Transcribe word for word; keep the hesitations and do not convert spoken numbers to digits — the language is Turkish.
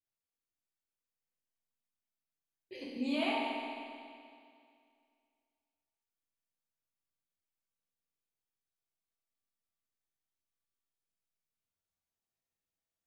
Niye?